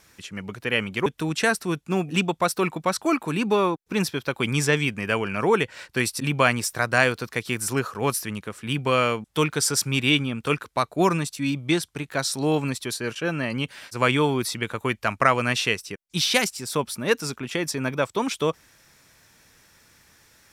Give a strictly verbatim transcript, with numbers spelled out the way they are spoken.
богатырями-героями, то участвуют, ну, либо постольку-поскольку, либо, в принципе, в такой незавидной довольно роли, то есть либо они страдают от каких-то злых родственников, либо только со смирением, только покорностью и беспрекословностью совершенно они завоевывают себе какое-то там право на счастье. И счастье, собственно, это заключается иногда в том, что